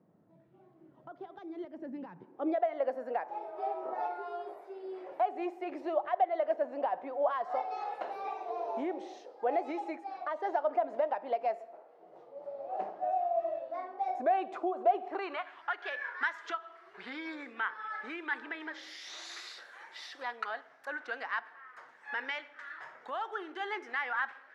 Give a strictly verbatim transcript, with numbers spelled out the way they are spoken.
Okay, okanye legacy zingaphi? Omnye abe legacy zingaphi? Ezi-six abe legacy zingaphi uAso? Yimsh, wena ezi-six aseza komhlanje zibe ngaphi legacy? Zibe two, zibe three ne? Okay, masjo. Yima, yima, yima, yima. Shh. Uyangxola. Cela ujonge apha. Mamela. Ngoku into le ndinayo apha.